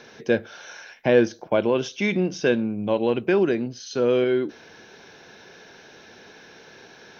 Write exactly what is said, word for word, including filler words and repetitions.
It has quite a lot of students and not a lot of buildings, so